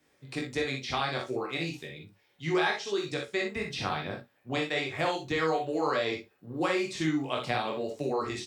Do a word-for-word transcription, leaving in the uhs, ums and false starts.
condemning China for anything. You actually defended China when they held Daryl Morey way too accountable for his